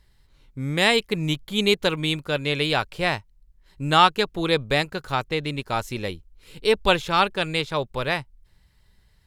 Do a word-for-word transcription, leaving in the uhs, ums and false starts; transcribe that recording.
में इक निक्की नेही तरमीम करने लेई आखेआ ऐ, ना के पूरे बैंक खाते दी निकासी लेई! एह् परेशान करने शा उप्पर ऐ।